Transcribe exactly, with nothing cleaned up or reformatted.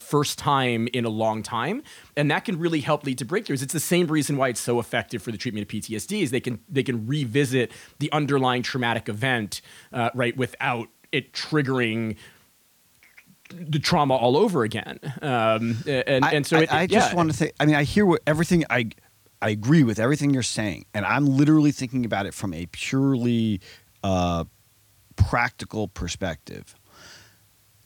first time in a long time. And that can really help lead to breakthroughs. It's the same reason why it's so effective for the treatment of P T S D is they can they can revisit the underlying traumatic event, uh, right, without it triggering the trauma all over again. Um, and, I, and so it, I, I it, just yeah. want to say, I mean, I hear what everything, I I agree with everything you're saying. And I'm literally thinking about it from a purely uh, practical perspective.